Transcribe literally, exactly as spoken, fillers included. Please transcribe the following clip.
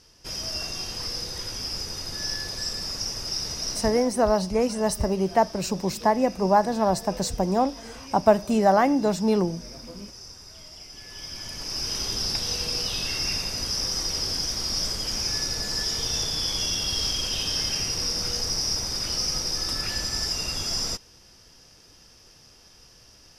Excedents de les lleis d'estabilitat pressupostària aprovades a l'Estat espanyol a partir de l'any dos mil u.